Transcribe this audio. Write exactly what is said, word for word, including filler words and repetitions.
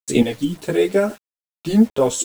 Energieträger dient das